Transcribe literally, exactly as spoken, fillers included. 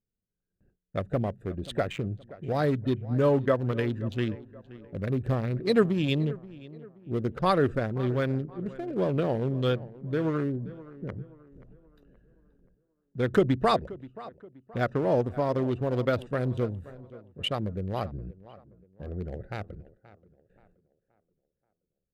have come up for discussion. Why did no government agency of any kind intervene with the Cotter family when it was fairly well known that there were, you know, there could be problems? After all, the father was one of the best friends of Osama bin Laden, and we know what happened.